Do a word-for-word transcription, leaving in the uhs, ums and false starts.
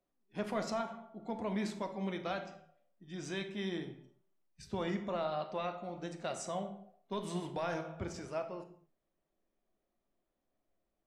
reforçar o compromisso com a comunidade e dizer que estou aí para atuar com dedicação, todos os bairros que precisar, todos